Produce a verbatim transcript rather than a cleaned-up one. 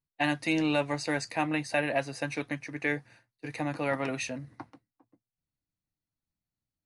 Antoine Lavoisier is commonly cited as a central contributor to the chemical revolution.